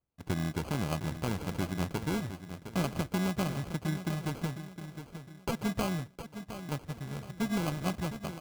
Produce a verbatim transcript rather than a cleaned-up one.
Cette communication ne rapproche pas la stratégie d'entreprise? Ah, certainement pas. La stratégie de communication. T'accompagne, t'accompagne la stratégie d'entreprise, mais la remplace pas.